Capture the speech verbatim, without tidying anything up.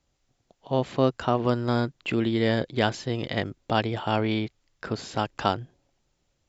Orfeur Cavenagh Juliana Yasin and Bilahari Kausikan